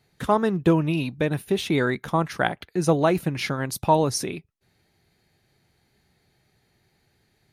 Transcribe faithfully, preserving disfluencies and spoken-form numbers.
Commendoni beneficiary contract is a life insurance policy.